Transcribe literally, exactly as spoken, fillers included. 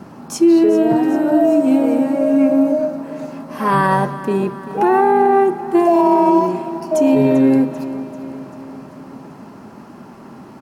to you. Happy birthday, dear